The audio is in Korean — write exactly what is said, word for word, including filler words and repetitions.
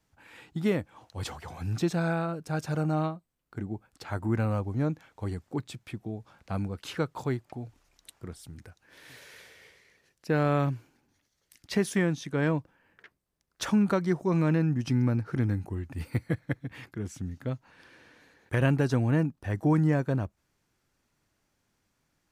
이게 어, 저기 언제 자, 자 자라나? 그리고 자고 일어나 보면 거기에 꽃이 피고 나무가 키가 커 있고 그렇습니다. 자, 최수연 씨가요. 청각이 호강하는 뮤직만 흐르는 골디. 그렇습니까? 베란다 정원엔 베고니아가 나